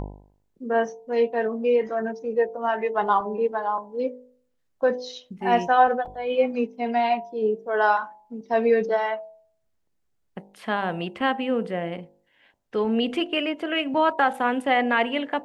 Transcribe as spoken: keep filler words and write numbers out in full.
बस वही करूंगी, ये दोनों चीजें तो मैं अभी बनाऊंगी बनाऊंगी। कुछ जी। ऐसा और बताइए मीठे में कि थोड़ा मीठा भी हो जाए। अच्छा, मीठा भी हो जाए। तो मीठे के लिए चलो एक बहुत आसान सा है, नारियल का